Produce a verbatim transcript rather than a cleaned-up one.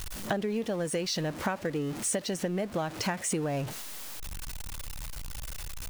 Underutilization of property, such as the mid-block taxiway.